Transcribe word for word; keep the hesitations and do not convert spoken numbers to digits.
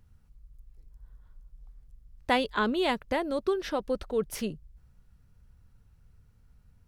তাই আমি একটা নতুন শপথ করছি।